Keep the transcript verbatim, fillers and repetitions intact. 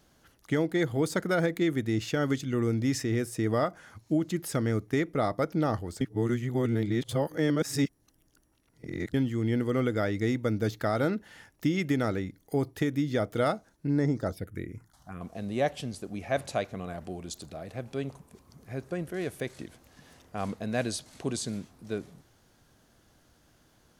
ਕਿਉਂਕਿ ਹੋ ਸਕਦਾ ਹੈ ਕਿ ਵਿਦੇਸ਼ਾਂ ਵਿੱਚ ਲੋੜੀਂਦੀ ਸਿਹਤ ਸੇਵਾ ਉਚਿਤ ਸਮੇਂ ਉੱਤੇ ਪ੍ਰਾਪਤ ਨਾ ਹੋ ਸਕੇ। ਏਸ਼ੀਅਨ ਯੂਨੀਅਨ ਵੱਲੋਂ ਲਗਾਈ ਗਈ ਬੰਦਸ਼ ਕਾਰਨ ਤੀਹ ਦਿਨਾਂ ਲਈ ਉੱਥੇ ਦੀ ਯਾਤਰਾ ਨਹੀਂ ਕਰ ਸਕਦੇ। Um, and the actions that we have taken on our borders to date have been have been very effective, um, and that has put us in the